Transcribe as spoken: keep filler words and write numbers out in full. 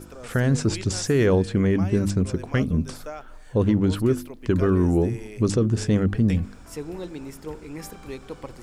Francis de Sales, who made Vincent's acquaintance while he was with de Berulle, was of the same opinion.